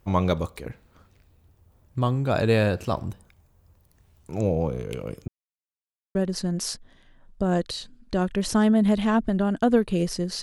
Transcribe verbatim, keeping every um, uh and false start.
manga-böcker. Manga, är det ett land? Oj, oj, oj. Reticence, but Doctor Simon had happened on other cases